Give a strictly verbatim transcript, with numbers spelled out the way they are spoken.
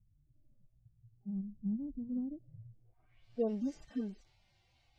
And now that I think about it, yeah, this is